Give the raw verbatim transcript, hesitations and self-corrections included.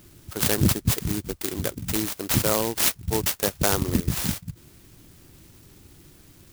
presented to either the inductees themselves or to their families.